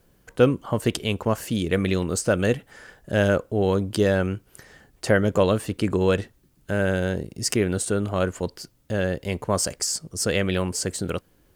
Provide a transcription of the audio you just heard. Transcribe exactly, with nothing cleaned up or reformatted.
Han fikk en komma fire millioner stemmer, og Terry McAuliffe fikk i går i skrivende stund har fått en komma seks, altså en million seks hundre